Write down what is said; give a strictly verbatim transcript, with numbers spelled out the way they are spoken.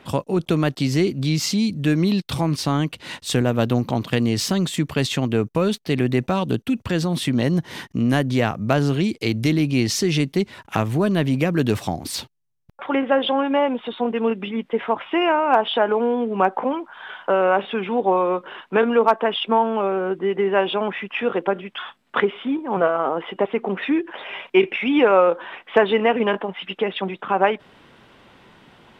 automatisés d'ici deux mille trente-cinq. Cela va donc entraîner cinq suppressions de postes et le départ de toute présence humaine. Nadia Bazri est déléguée C G T à Voies navigables de France. Pour les agents eux-mêmes, ce sont des mobilités forcées, hein, à Châlons ou Mâcon. Euh, à ce jour, euh, même le rattachement euh, des, des agents futurs n'est pas du tout précis, on a, c'est assez confus. Et puis, euh, ça génère une intensification du travail.